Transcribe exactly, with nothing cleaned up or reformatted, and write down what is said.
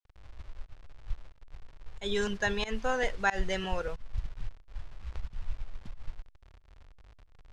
Ayuntamiento de Valdemoro.